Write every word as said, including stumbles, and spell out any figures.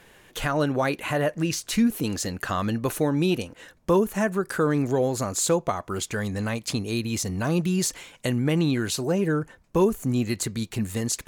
Cal and White had at least two things in common before meeting. Both had recurring roles on soap operas during the nineteen eighties and nineties, and many years later, both needed to be convinced